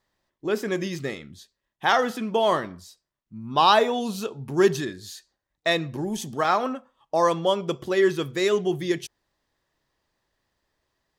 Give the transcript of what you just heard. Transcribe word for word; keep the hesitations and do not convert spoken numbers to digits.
Listen to these names: Harrison Barnes, Miles Bridges, and Bruce Brown are among the players available via